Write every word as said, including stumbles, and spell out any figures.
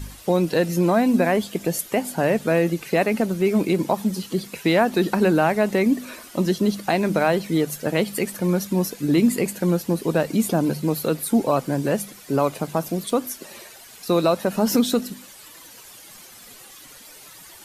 Und äh, diesen neuen Bereich gibt es deshalb, weil die Querdenkerbewegung eben offensichtlich quer durch alle Lager denkt und sich nicht einem Bereich wie jetzt Rechtsextremismus, Linksextremismus oder Islamismus äh, zuordnen lässt, laut Verfassungsschutz. So, laut Verfassungsschutz